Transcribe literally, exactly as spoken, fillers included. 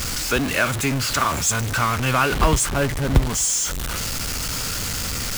wenn er den Straßenkarneval aushalten muss.